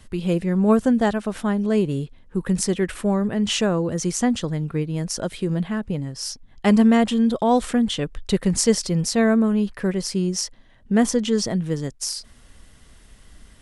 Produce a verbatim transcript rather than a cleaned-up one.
behavior more than that of a fine lady who considered form and show as essential ingredients of human happiness, and imagined all friendship to consist in ceremony, courtesies, messages, and visits.